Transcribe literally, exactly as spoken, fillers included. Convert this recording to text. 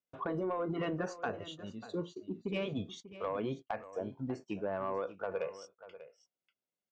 Необходимо выделять достаточные ресурсы и периодически проводить оценку достигаемого прогресса.